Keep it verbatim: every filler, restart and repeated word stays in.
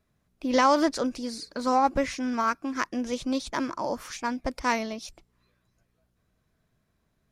Die Lausitz und die sorbischen Marken hatten sich nicht am Aufstand beteiligt.